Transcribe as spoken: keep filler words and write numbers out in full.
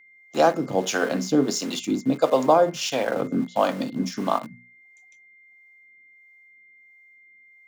The agriculture and service industries make up a large share of employment in Truman.